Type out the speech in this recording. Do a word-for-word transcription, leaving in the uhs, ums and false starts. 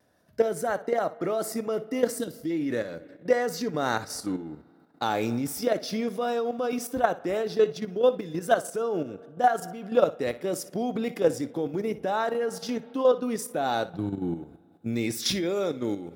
Até a próxima terça-feira, dez de março. A iniciativa é uma estratégia de mobilização das bibliotecas públicas e comunitárias de todo o estado. Neste ano,